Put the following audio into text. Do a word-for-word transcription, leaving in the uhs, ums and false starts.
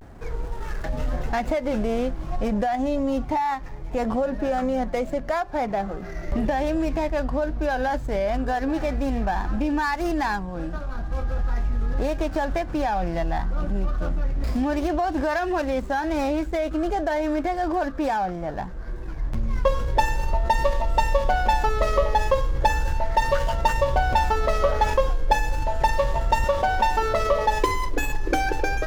अच्छा दीदी, ये दही मीठा के घोल पियनी है तैसे का फायदा हुई? दही मीठा के घोल पियला से गर्मी के दिन बा बीमारी ना हुई, ये के चलते पियावल जाला। मुर्गी बहुत गर्म होली सन, यही से एकनी के दही मीठा के घोल पियावल जाला।